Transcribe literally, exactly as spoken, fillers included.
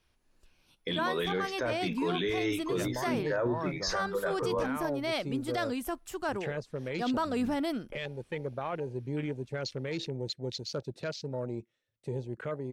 이러한 상황에 대해 뉴욕 타임스는 십사일 팜 소지 당선인의 민주당 의석 추가로 연방의회는